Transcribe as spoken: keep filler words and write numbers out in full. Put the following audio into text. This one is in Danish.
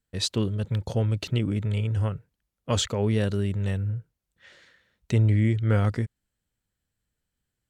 Jeg stod med den krumme kniv i den ene hånd og skovhjertet i den anden. Det nye mørke.